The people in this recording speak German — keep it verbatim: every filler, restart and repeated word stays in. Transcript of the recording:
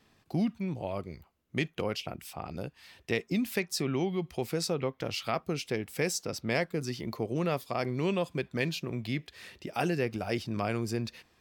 Guten Morgen mit Deutschlandfahne. Der Infektiologe Professor Doktor Schrappe stellt fest, dass Merkel sich in Corona-Fragen nur noch mit Menschen umgibt, die alle der gleichen Meinung sind.